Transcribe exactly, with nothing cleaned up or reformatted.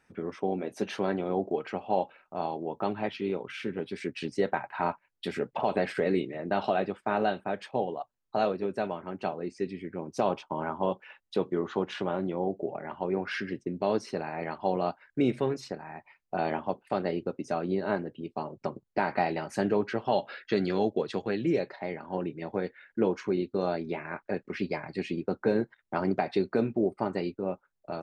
比如说我每次吃完牛油果之后，呃，我刚开始也有试着就是直接把它就是泡在水里面，但后来就发烂发臭了。后来我就在网上找了一些就是这种教程，然后就比如说吃完牛油果，然后用湿纸巾包起来，然后了密封起来，呃，然后放在一个比较阴暗的地方，等大概两三周之后，这牛油果就会裂开，然后里面会露出一个芽，呃，不是芽，就是一个根，然后你把这个根部放在一个呃